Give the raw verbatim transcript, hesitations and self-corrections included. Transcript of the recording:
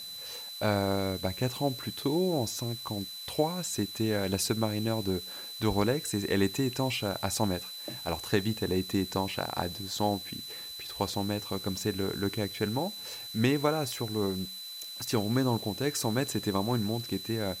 Heu, bah, quatre ans plus tôt, en cinquante-trois, c'était, heu, la Submariner de de Rolex et elle était étanche à à cent mètres. Alors très vite, elle a été étanche à à deux cents puis puis trois cents mètres comme c'est le le cas actuellement. Mais voilà, sur le si on remet dans le contexte, cent mètres, c'était vraiment une montre qui était, heu